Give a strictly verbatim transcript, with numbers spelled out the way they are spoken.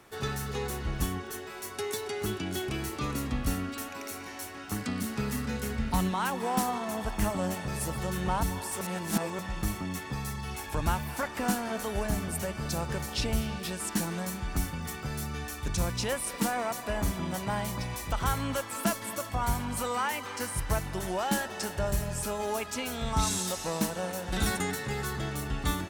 On my wall, the colors of the maps in my room. From Africa, the winds, they talk of change is coming. The torches flare up in the night, the hand that sets the palms alight to spread the word to those who are waiting on the border.